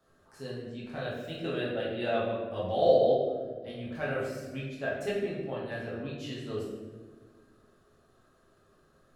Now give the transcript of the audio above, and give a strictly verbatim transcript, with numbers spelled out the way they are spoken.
And you kind of think of it like you have a, a ball and you kind of reach that tipping point. As it reaches those